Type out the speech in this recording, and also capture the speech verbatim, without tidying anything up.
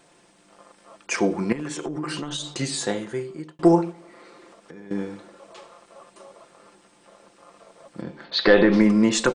To Niels Olsners, de sad ved et bord. Øh, Skatteminister